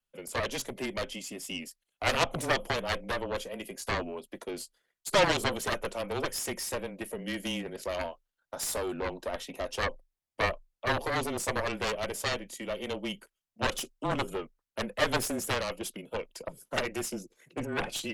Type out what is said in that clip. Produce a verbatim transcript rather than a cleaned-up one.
So I just completed my G C S Es. And up until that point, I'd never watched anything Star Wars because Star Wars, obviously, at the time, there was like six, seven different movies, and it's like, oh, that's so long to actually catch up. But I was in the summer holiday, I decided to, like, in a week, watch all of them. And ever since then, I've just been hooked. I'm like, this is, this is actually